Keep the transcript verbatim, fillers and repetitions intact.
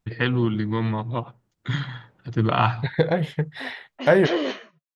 الحلو والليمون مع بعض هتبقى أحلى. ايوه، ايوه.